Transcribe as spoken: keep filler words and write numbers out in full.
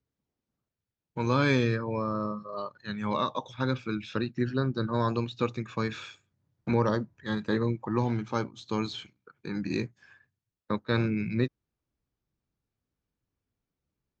والله هو يعني هو اقوى حاجه في الفريق كليفلاند ان هو عندهم ستارتنج فايف مرعب، يعني تقريبا كلهم من فايف ستارز في الام بي اي. لو كان نيت